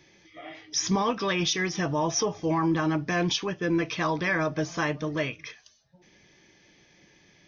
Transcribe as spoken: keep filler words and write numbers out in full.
Small glaciers have also formed on a bench within the caldera beside the lake.